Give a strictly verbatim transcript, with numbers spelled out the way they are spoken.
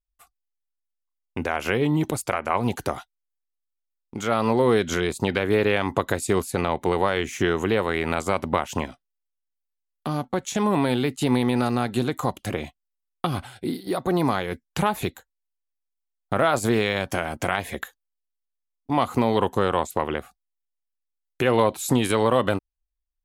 Даже не пострадал никто. Джанлуиджи с недоверием покосился на уплывающую влево и назад башню. «А почему мы летим именно на геликоптере? А, я понимаю, трафик?» «Разве это трафик?» Махнул рукой Рославлев. Пилот снизил Робин